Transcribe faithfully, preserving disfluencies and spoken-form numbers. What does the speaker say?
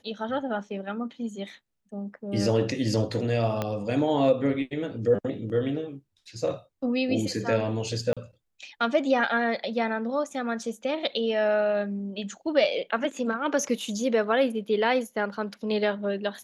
Et franchement, ça m'a fait vraiment plaisir. Donc, Ils euh, ont été, ils ont tourné à, vraiment à Birmingham, Bir- Birmingham, c'est ça? oui, oui, Ou c'est c'était ça. à Manchester? En fait, il y a un, il y a un endroit aussi à Manchester et, euh, et du coup, ben, en fait, c'est marrant parce que tu dis, ben voilà, ils étaient là, ils étaient en train de tourner leur, leur